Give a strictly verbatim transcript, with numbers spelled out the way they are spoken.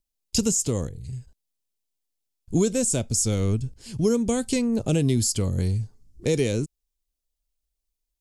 to the story. With this episode, we're embarking on a new story. It is